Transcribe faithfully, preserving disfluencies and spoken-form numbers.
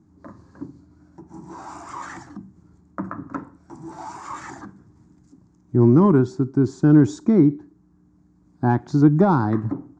You'll notice that this center skate acts as a guide